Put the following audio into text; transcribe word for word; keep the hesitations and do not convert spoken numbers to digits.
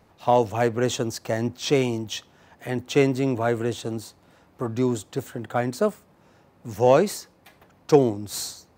how vibrations can change, and changing vibrations produce different kinds of voice tones.